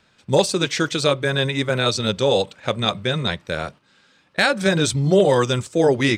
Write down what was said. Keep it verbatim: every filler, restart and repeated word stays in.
Most of the churches I've been in, even as an adult, have not been like that. Advent is more than four weeks.